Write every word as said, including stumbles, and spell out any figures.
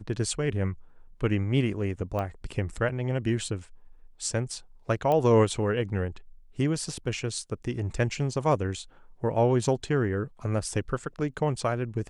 to dissuade him, but immediately the black became threatening and abusive, since, like all those who were ignorant, he was suspicious that the intentions of others were always ulterior unless they perfectly coincided with